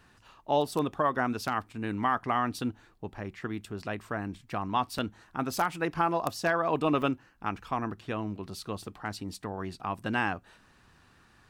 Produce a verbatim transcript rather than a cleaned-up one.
Also on the programme this afternoon, Mark Lawrenson will pay tribute to his late friend John Motson, and the Saturday panel of Sarah O'Donovan and Conor McKeown will discuss the pressing stories of the now.